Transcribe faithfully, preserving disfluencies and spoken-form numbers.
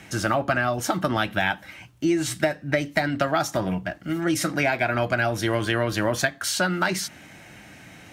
is an Opinel, something like that, is that they tend to rust a little bit. And recently I got an Opinel zero zero zero six, and nice